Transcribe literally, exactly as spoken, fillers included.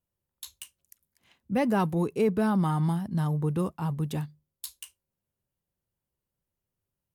Berger bụ ebe ama ama na obodo Abuja.